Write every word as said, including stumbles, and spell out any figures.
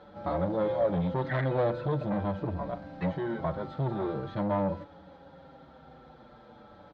打那个幺二零，说他那个车子呢是受伤的，我去把他车子相帮。